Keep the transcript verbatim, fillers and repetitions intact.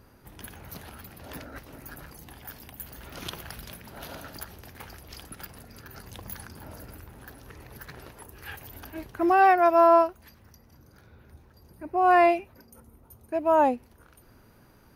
Come on, Rebel. Good boy. Good boy.